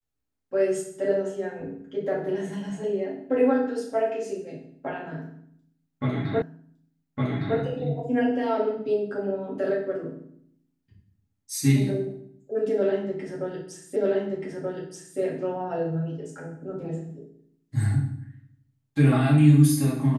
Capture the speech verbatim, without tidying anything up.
pues te las hacían quitártelas a la salida. Pero igual, pues, ¿para qué sirve? Para nada. Para Por- nada, para nada. Porque al final te daban un pin como de recuerdo. Sí, Entonces, no entiendo a la gente que se rolla- se rolla- se robaba las manillas, como que no tiene sentido. pero a mí me gusta como